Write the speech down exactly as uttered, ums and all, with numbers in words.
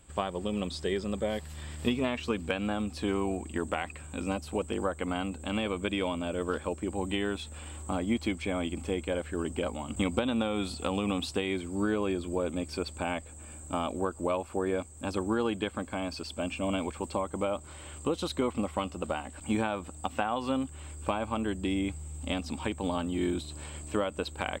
five aluminum stays in the back, and you can actually bend them to your back, and that's what they recommend. And they have a video on that over at Hill People Gears uh, YouTube channel you can take out if you were to get one. You know, bending those aluminum stays really is what makes this pack uh, work well for you. It has a really different kind of suspension on it, which we'll talk about. But let's just go from the front to the back. You have a thousand five hundred D and some Hypalon used throughout this pack.